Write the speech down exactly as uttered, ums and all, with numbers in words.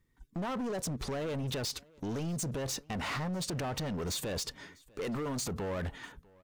Narby lets him play and he just leans a bit and hammers the dart in with his fist. It ruins the board.